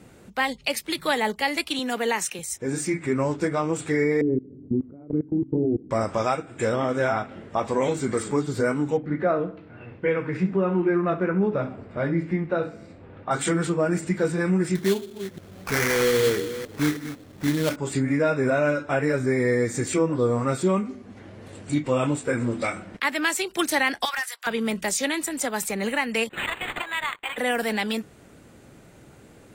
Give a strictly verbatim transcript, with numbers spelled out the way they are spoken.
Explicó el alcalde Quirino Velázquez. Es decir, que no tengamos que buscar recursos para pagar, que de manera a todos el presupuesto será muy complicado, pero que sí podamos ver una permuta. Hay distintas acciones urbanísticas en el municipio que tienen la posibilidad de dar áreas de cesión o de donación y podamos permutar. Además, se impulsarán obras de pavimentación en San Sebastián el Grande, reordenamiento